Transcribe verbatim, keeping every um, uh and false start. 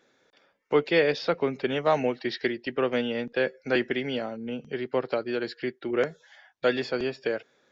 Poiché essa conteneva molti scritti proveniente dai primi anni riportati dalle scritture dagli stati esterni.